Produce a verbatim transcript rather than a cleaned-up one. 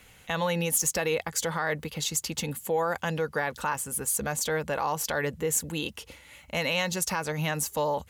Emily needs to study extra hard because she's teaching four undergrad classes this semester that all started this week. And Anne just has her hands full